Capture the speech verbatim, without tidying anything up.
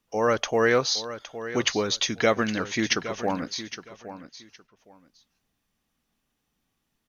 oratorios, which was to govern their future performance.